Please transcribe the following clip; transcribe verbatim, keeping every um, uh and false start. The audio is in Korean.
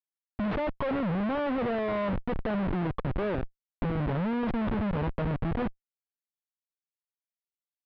이 사건을 무마하려 했다는 생각하고 영웅 선수를 열었다는 생각